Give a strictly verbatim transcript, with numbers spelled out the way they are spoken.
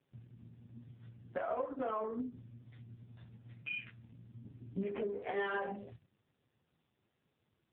the ozone, you can add